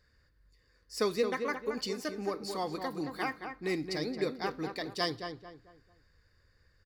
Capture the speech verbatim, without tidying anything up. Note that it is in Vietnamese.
Sầu riêng Đắk Lắk cũng chín rất muộn so với các vùng khác nên tránh được áp lực cạnh tranh.